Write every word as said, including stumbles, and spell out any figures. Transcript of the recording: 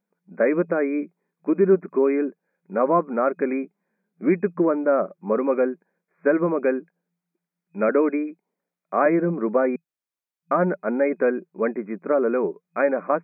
దైవతాయి, కుదిరుత్ కోయిల్, நவாப் நாற்கலி, வீட்டுக்கு வந்த மருமகள், செல்வமகள், నడోడి, ఆయిరం రూబాయి, ఆన్ అన్నైతల్ వంటి చిత్రాలలో ఆయన హాస్య